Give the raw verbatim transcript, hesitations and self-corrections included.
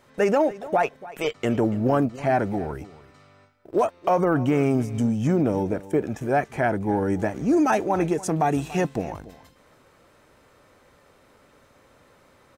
they don't quite fit into one category. What other games do you know that fit into that category that you might want to get somebody hip on?